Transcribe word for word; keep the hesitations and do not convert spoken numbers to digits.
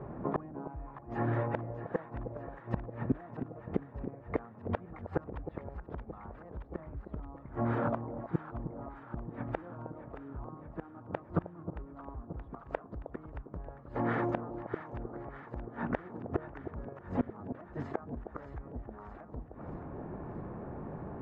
But when I was expecting better, never looking back, I'm to keep myself in check, keep my head up, staying strong. Always moving on, feel I don't belong, tell myself to move along, push myself to be the best. Time to take the rest, live with every breath, see my best is stop the fret, and I have